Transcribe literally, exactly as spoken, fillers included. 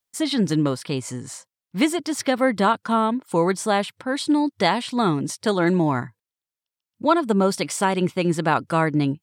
decisions in most cases. Visit discover.com forward slash personal dash loans to learn more. One of the most exciting things about gardening